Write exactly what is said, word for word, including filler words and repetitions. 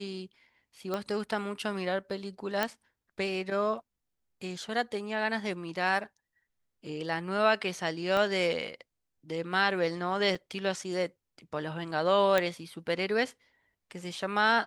si, si vos te gusta mucho mirar películas, pero eh, yo ahora tenía ganas de mirar eh, la nueva que salió de, de Marvel, ¿no? De estilo así de tipo Los Vengadores y superhéroes, que se llama